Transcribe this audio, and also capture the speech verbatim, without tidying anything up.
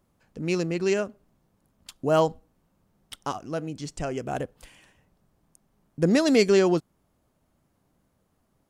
The Mille Miglia, well, uh, let me just tell you about it. The Mille Miglia was